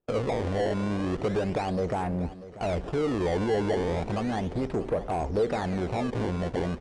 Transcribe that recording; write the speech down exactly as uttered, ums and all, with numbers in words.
มีกระบวนการในการช่วยเหลือเยียวยาพนักงานที่ถูกปลดออกด้วยการมีข้อมูลในประเด็น